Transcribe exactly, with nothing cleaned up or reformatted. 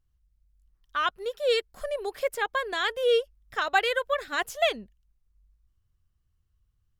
আপনি কি এক্ষুণি মুখে চাপা না দিয়েই খাবারের ওপর হাঁচলেন?